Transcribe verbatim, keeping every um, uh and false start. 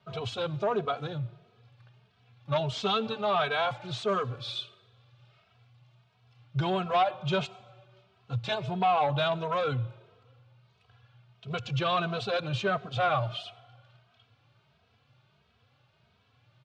until seven thirty back then. And on Sunday night after the service, going right just a tenth of a mile down the road to Mister John and Miss Edna Shepherd's house,